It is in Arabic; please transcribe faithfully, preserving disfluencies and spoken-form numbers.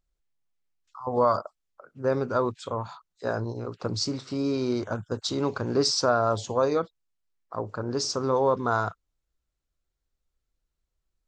هو جامد أوي بصراحة يعني، التمثيل فيه الباتشينو كان لسه صغير، أو كان لسه اللي هو ما